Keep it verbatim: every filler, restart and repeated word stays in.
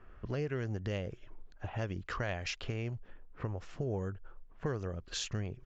Later in the day, a heavy crash came from a ford further up the stream.